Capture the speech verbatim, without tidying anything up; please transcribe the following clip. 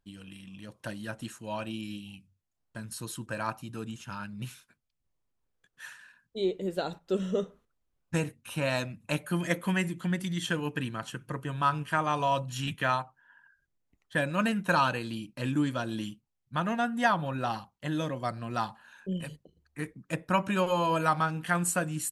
Io li, li ho tagliati fuori, penso superati i dodici anni. Sì, esatto. Perché è, com- è come, come ti dicevo prima, cioè proprio manca la logica. Cioè, non entrare lì e lui va lì, ma non andiamo là e loro vanno là. È, è- è proprio la mancanza di